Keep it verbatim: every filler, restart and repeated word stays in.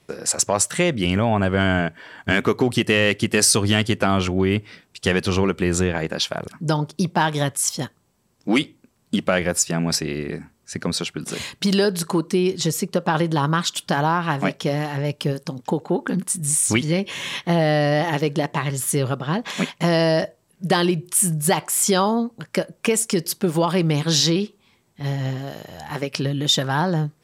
ça se passe très bien. Là. On avait un, un Coco qui était, qui était souriant, qui était enjoué, puis qui avait toujours le plaisir à être à cheval. Donc, hyper gratifiant. Oui, hyper gratifiant. Moi, c'est... C'est comme ça, je peux le dire. Puis là, du côté, je sais que tu as parlé de la marche tout à l'heure avec, oui. euh, avec ton Coco, comme tu dis si oui. bien, euh, avec la paralysie cérébrale. Oui. Euh, dans les petites actions, qu'est-ce que tu peux voir émerger euh, avec le, le cheval?